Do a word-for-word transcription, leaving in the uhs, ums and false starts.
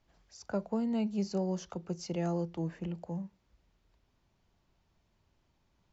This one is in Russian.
с какой ноги золушка потеряла туфельку